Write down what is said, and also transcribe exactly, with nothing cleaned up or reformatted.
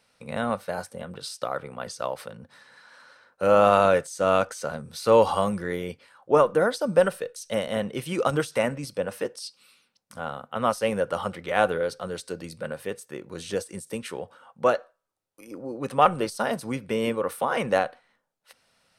You know, fasting, I'm just starving myself and uh, it sucks. I'm so hungry. Well, there are some benefits. And, and if you understand these benefits, uh, I'm not saying that the hunter-gatherers understood these benefits. It was just instinctual. But w- with modern day science, we've been able to find that